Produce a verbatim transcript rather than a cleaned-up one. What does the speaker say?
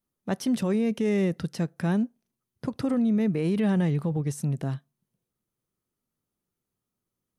마침 저희에게 도착한 톡토로님의 메일을 하나 읽어보겠습니다.